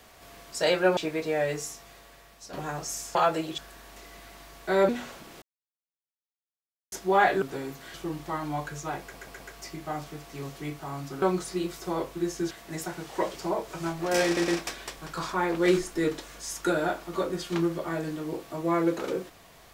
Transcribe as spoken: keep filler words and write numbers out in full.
So even on YouTube videos, somehow, some other YouTube. Um, white those from Primark is like two pounds fifty or three pounds. Long sleeve top. This is and it's like a crop top, and I'm wearing like a high waisted skirt. I got this from River Island a, a while ago.